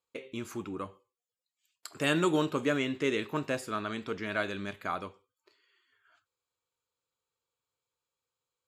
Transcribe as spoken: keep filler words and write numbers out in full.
in futuro, tenendo conto ovviamente del contesto e dell'andamento generale del mercato.